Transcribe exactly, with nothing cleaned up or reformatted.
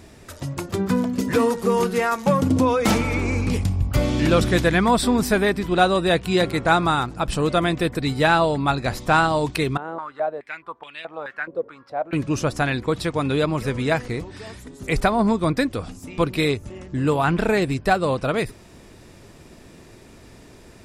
Loco de amor voy. Los que tenemos un C D titulado De aquí a Ketama, absolutamente trillado, malgastado, quemado ya de tanto ponerlo, de tanto pincharlo, incluso hasta en el coche cuando íbamos de viaje, estamos muy contentos porque lo han reeditado otra vez.